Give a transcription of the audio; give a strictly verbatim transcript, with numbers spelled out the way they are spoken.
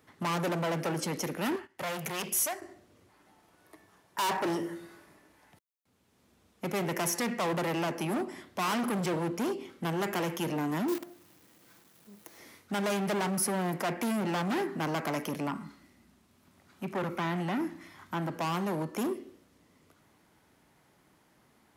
மாதுளம்பழம் தொளிச்சு வச்சிருக்கிறேன், try grapes, apple. இப்போ இந்த கஸ்டர்ட் பவுடர் எல்லாத்தையும் பால் கொஞ்சம் ஊற்றி நல்லா கலக்கிடலாங்க. நல்லா இந்த லம்ஸும் கட்டியும் இல்லாமல் நல்லா கலக்கிடலாம். இப்போ ஒரு பேனில் அந்த பாலை ஊற்றி